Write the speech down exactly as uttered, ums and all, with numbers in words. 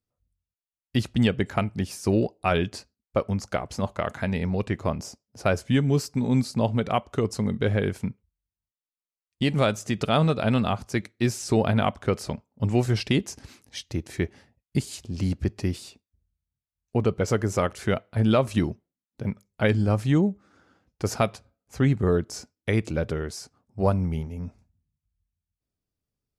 ich bin ja bekanntlich so alt, bei uns gab es noch gar keine Emoticons. Das heißt, wir mussten uns noch mit Abkürzungen behelfen. Jedenfalls, die dreihunderteinundachtzig ist so eine Abkürzung. Und wofür steht's? Steht für Ich liebe dich. Oder besser gesagt für I love you. Denn I love you, das hat three words, eight letters, one meaning.